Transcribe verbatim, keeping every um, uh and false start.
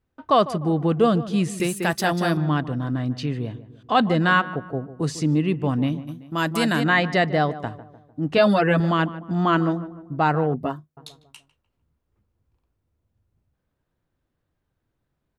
Port Harcourt bụ obodo nke ise kacha nwee mmadụ na Naịjirịa. Ọ dị n'akụkụ osimiri Bonny ma dị na Niger Delta, nke nwere mmanụ bara ụba.